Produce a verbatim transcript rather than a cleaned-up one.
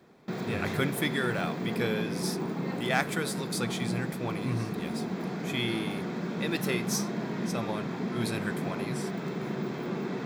Yeah, I couldn't figure it out because the actress looks like she's in her twenties. Mm-hmm. Yes. She imitates someone who's in her twenties.